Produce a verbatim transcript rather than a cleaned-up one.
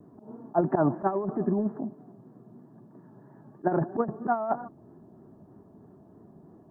alcanzado este triunfo? La respuesta